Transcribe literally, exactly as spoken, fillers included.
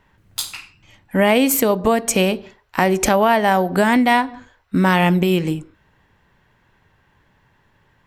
Rais Obote alitawala Uganda mara mbili.